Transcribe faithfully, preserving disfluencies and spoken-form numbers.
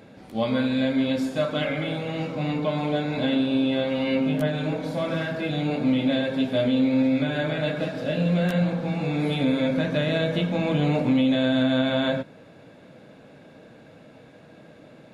ومن لم يستطع منكم طولا أن ينكح المحصنات المؤمنات فمما ملكت أيمانكم من فتياتكم المؤمنات